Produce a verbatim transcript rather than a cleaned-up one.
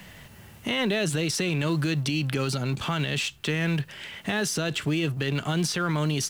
And as they say, no good deed goes unpunished, and as such, we have been unceremoniously